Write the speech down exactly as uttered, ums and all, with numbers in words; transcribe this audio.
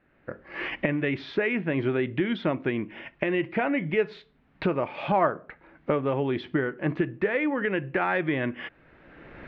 and they say things or they do something, and it kind of gets to the heart of the Holy Spirit. And today we're going to dive in